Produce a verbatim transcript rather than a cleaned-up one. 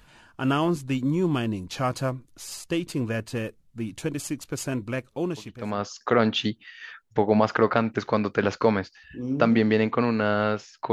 announced the new mining charter, stating that uh, the twenty-six percent black ownership... Un poquito más crunchy, un poco más crocantes cuando te las comes. Mm. También vienen con unas...